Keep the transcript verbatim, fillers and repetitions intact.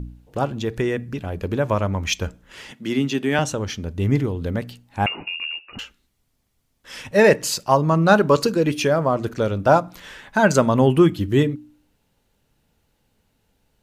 cepheye bir ayda bile varamamıştı. Birinci Dünya Savaşı'nda demiryolu demek her... Evet, Almanlar Batı Galiçya'ya vardıklarında her zaman olduğu gibi